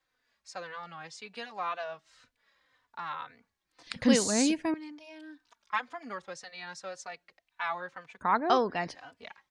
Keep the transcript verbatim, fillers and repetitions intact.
Southern Illinois. So you get a lot of... Um, Wait, cons- where are you from in Indiana? I'm from Northwest Indiana, so it's like an hour from Chicago. Oh, gotcha. Yeah.